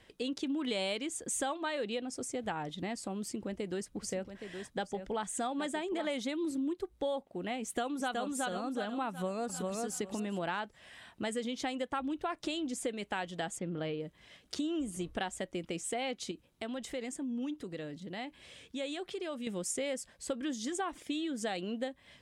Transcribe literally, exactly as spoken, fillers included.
em que mulheres são maioria na sociedade, né? Somos cinquenta e dois por cento, cinquenta e dois por cento da população, mas da ainda população. Elegemos muito pouco, né? Estamos, Estamos avançando, é um avanço, precisa ser comemorado, mas a gente ainda está muito aquém de ser metade da Assembleia. quinze para setenta e sete é uma diferença muito grande, né? E aí eu queria ouvir vocês sobre os desafios ainda